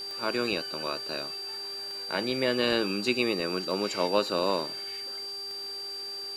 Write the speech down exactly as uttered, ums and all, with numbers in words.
활용이었던 것 같아요. 아니면은 움직임이 너무, 너무 적어서